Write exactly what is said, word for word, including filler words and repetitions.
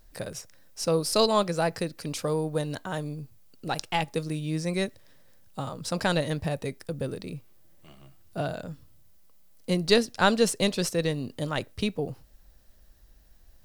Cause so, so long as I could control when I'm like actively using it, um, some kind of empathic ability. Mm-hmm. Uh, and just, I'm just interested in, in like people.